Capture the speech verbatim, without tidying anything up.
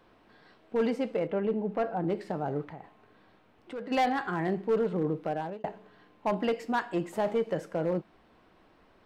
પોલીસે પેટ્રોલિંગ ઉપર અનેક સવાલ ઉઠાયા. ચોટીલાના આણંદપુર રોડ ઉપર આવેલા કોમ્પ્લેક્સમાં એકસાથે તસ્કરો